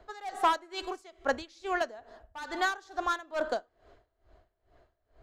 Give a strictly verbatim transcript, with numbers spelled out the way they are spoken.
സാധ്യതയെക്കുറിച്ച് പ്രതീക്ഷയുള്ളത് പതിനാറ് ശതമാനം പേർക്ക്